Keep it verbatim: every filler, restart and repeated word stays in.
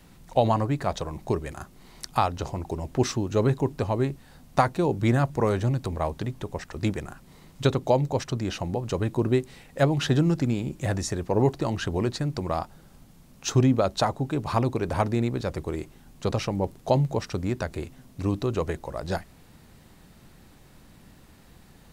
অমানবিক আচরণ করবে না। আর যখন কোনো পশু জবাই করতে হবে তাকেও বিনা প্রয়োজনে তোমরা অতিরিক্ত কষ্ট দিবে না, যত কম কষ্ট দিয়ে সম্ভব জবাই করবে। এবং সেজন্য তিনি এই হাদিসের পরবর্তী অংশে বলেছেন, তোমরা ছুরি বা চাকুকে ভালো করে ধার দিয়ে নিবে যাতে করে যথাসম্ভব কম কষ্ট দিয়ে তাকে দ্রুত জবাই করা যায়।